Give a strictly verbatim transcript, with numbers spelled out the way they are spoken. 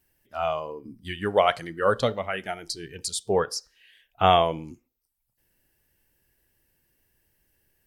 Um, you, you're rocking it. We already talked about how you got into into sports. Um,